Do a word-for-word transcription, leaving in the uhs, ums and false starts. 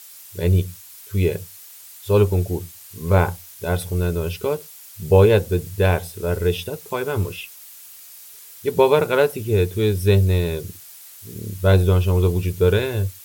یعنی توی سوال کنکور و درس خوندن دانشگاه باید به درس و رشتت پایبند باشی. یه باور غلطی که توی ذهن بعضی دانش آموزا وجود داره